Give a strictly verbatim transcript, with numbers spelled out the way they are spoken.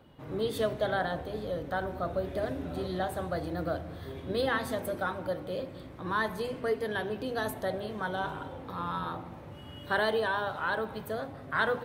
मी शेवताला राहते, तालुका पैठण, जिल्हा संभाजीनगर। मी आशाचं काम करते। माझी पैठणला मीटिंग असताना मला फरारी आरोपीचं आरोपी